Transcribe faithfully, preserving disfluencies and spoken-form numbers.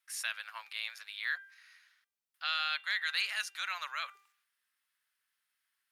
seven home games in a year. Uh, Greg, are they as good on the road?